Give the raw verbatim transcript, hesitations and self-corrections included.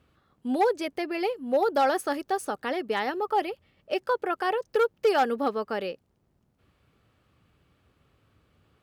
ମୁଁ ଯେତେବେଳେ ମୋ ଦଳ ସହିତ ସକାଳେ ବ୍ୟାୟାମ କରେ, ଏକ ପ୍ରକାର ତୃପ୍ତି ଅନୁଭବ କରେ।